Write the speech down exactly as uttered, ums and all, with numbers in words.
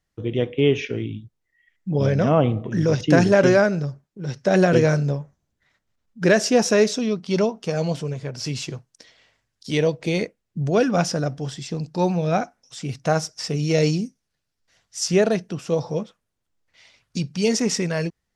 quería aquello y, y no, Bueno, imp- lo estás imposible, sí. largando, lo estás Sí. largando. Gracias a eso yo quiero que hagamos un ejercicio. Quiero que vuelvas a la posición cómoda, o si estás, seguí ahí, cierres tus ojos y pienses en algo